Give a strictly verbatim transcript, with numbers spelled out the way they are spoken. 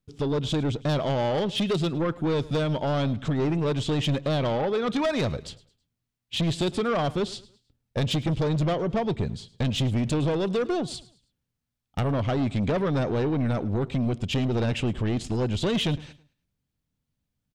the legislators at all. She doesn't work with them on creating legislation at all. They don't do any of it. She sits in her office and she complains about Republicans and she vetoes all of their bills. I don't know how you can govern that way when you're not working with the chamber that actually creates the legislation.